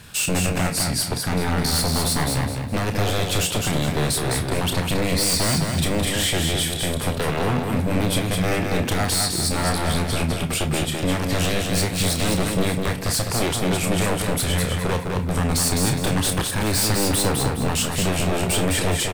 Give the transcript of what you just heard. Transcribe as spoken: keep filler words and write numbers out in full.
medytacji, spotkania z sobą samym. Nawet jeżeli cię sztuka nie interesuje, to masz takie miejsce, gdzie musisz siedzieć w tym fotelu w momencie, kiedy czas znalazłeś na to, żeby tu przybyć. Nawet jeżeli z jakichś względów nie partycypujesz, nie bierzesz udziału w tym, co się akurat odbywa na scenie, to masz spotkanie z samym sobą, masz chwilę, żeby przemyśleć